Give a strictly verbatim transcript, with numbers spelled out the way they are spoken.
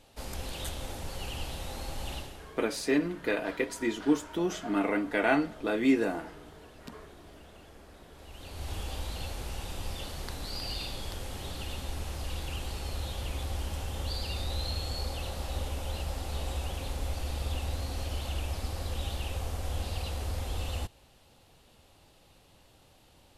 Pressent que aquests disgustos m'arrencaran la vida.